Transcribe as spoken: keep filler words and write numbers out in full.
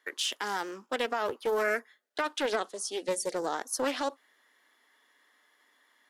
Um, what about your doctor's office you visit a lot? So I help